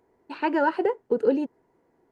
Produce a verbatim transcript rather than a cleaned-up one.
حاجة واحدة وتقولي